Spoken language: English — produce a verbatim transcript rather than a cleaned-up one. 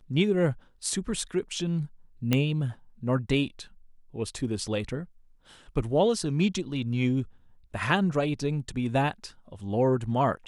Neither superscription, name, nor date was to this letter, but Wallace immediately knew the handwriting to be that of Lord March.